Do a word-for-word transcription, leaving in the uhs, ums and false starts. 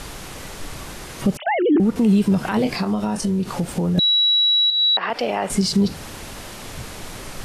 Vor zehn Minuten liefen noch alle Kameras und Mikrofone. Da hatte er sich nicht